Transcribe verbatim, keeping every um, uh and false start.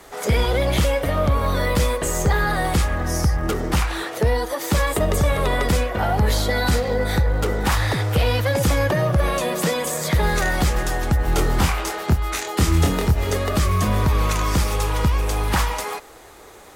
Didn't hear the warning signs. Through the flies into the ocean. Gave into the waves this time.